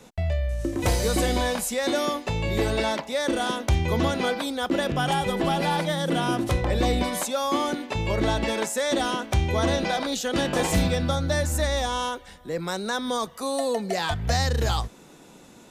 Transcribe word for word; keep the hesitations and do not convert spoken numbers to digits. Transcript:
Dios en el cielo, Dios en la tierra, como en Malvinas preparado para la guerra. En la ilusión, por la tercera, cuarenta millones te siguen donde sea. Le mandamos cumbia, perro.